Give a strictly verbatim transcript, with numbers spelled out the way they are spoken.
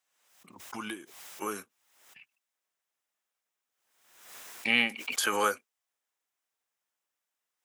Pour les ouais. Mmh, c'est vrai.